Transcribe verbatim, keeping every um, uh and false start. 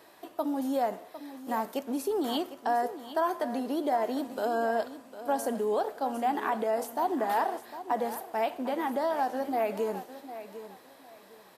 pengujian. Nah, kit di sini uh, telah terdiri dari uh, prosedur, kemudian ada standar, ada spek, dan ada larutan reagen.